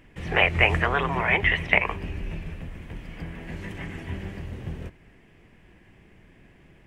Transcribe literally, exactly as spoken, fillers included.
It's made things a little more interesting.